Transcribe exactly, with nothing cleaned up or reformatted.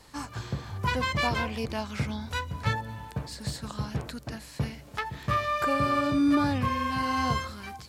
de parler d'argent, ce sera tout à fait comme à la radio.